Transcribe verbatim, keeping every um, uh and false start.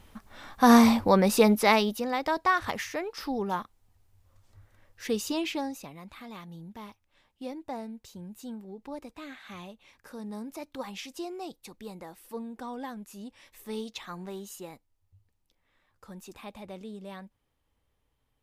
哎，我们现在已经来到大海深处了。水先生想让他俩明白，原本平静无波的大海，可能在短时间内就变得风高浪急，非常危险。空气太太的力量